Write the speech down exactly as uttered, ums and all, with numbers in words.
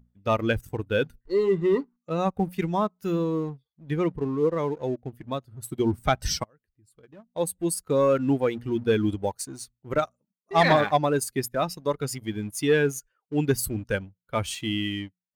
dar Left four Dead, uh-huh. a confirmat, uh, developerul lor au, au confirmat, studioul Fat Shark din Suedia, au spus că nu va include loot boxes. Vrea, yeah. am, am ales chestia asta doar ca să evidențiez unde suntem ca și